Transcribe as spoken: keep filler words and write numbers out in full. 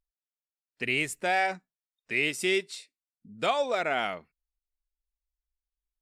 Триста тысяч долларов.